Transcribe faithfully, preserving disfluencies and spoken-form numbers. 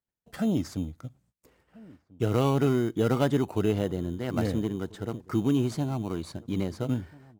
편이 있습니까? 여러를 여러 가지를 고려해야 되는데 네. 말씀드린 것처럼 그분이 희생함으로 인해서 네.